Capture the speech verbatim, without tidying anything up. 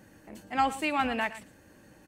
And I'll see you on the next